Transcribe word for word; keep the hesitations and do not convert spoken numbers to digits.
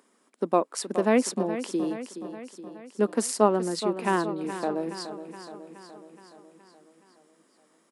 The box with a very small key. Look as solemn as you can, you fellows.